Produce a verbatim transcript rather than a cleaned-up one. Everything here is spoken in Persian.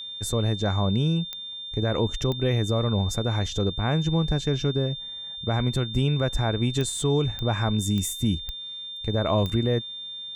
صلح جهانی که در اکتبر هزار و نهصد و هشتاد و پنج منتشر شده و همینطور دین و ترویج صلح و همزیستی که در آوریل